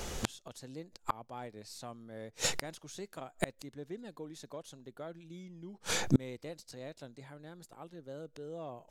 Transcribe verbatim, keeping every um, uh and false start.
og talentarbejde, som øh, gerne skulle sikre, at det bliver ved med at gå lige så godt, som det gør lige nu med dansk triathlon. Det har jo nærmest aldrig været bedre,